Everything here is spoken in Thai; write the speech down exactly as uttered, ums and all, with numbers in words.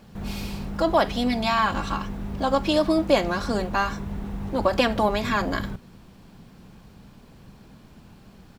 ก็บทพี่มันยากอะค่ะแล้วก็พี่ก็เพิ่งเปลี่ยนเมื่อคืนปะหนูก็เตรียมตัวไม่ทันอะ